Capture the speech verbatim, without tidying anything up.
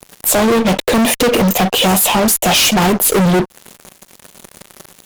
Zoll wird künftig im Verkehrshaus der Schweiz in Lüttich